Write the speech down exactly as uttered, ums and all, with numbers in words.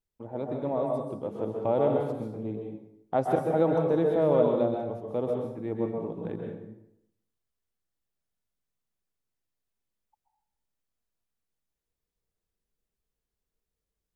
رحلات الجامعة قصدي بتبقى في القاهرة ولا في اسكندرية؟ عايز تروح حاجة مختلفة ولا هتبقى في القاهرة واسكندرية برضه ولا ايه؟